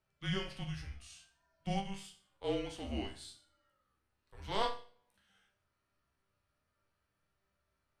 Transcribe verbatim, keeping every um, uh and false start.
Leiamos todos juntos. Todos a uma só voz. Vamos lá?